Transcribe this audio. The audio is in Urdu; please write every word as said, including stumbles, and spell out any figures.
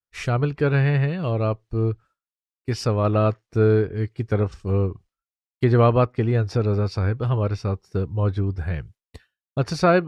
شامل کر رہے ہیں اور آپ کے سوالات کی طرف کے جوابات کے لیے انصر رضا صاحب ہمارے ساتھ موجود ہیں۔ انصر صاحب،